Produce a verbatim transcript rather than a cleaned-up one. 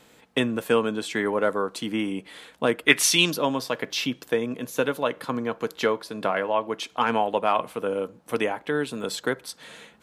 in the film industry or whatever, or T V, like it seems almost like a cheap thing instead of like coming up with jokes and dialogue, which I'm all about for the for the actors and the scripts.